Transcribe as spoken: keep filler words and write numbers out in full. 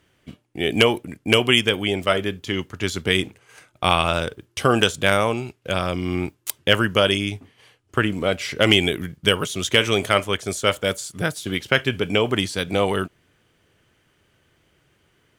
no nobody that we invited to participate uh, turned us down. Um, everybody pretty much, I mean, there were some scheduling conflicts and stuff. That's that's to be expected, but nobody said no. We're